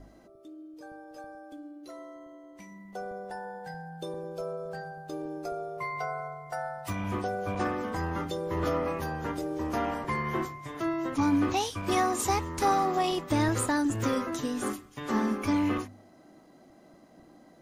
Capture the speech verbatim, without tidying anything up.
One day we'll set away bell sounds to kiss a girl.